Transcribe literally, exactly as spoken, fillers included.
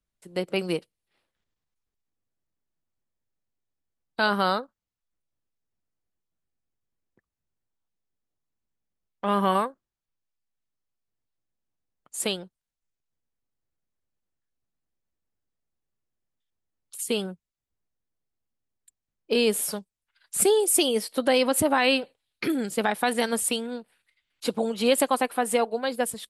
Se depender. Aham, aham, sim, sim, isso. Sim, sim, isso tudo aí você vai, você vai fazendo assim, tipo, um dia você consegue fazer algumas dessas